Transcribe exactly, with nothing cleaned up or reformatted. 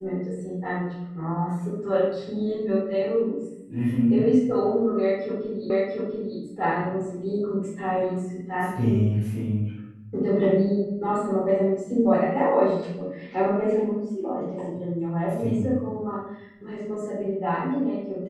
Muito assim, sabe? Tipo, nossa, eu tô aqui, meu Deus. Eu Uhum. estou no lugar que eu queria, que eu queria estar, eu consegui conquistar isso e tá aqui. Sim, sim. Então, pra mim, nossa, é uma coisa muito simbólica. Até hoje, tipo, é uma coisa muito simbólica, assim, pra mim. Eu levo isso Sim. como uma, uma responsabilidade, né, que eu